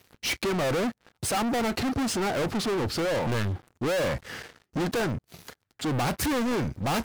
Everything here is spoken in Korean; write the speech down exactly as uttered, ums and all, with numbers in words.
쉽게 말해 삼바나 캠퍼스나 에어포스는 없어요. 네. 왜? 일단 저 마트에는 마트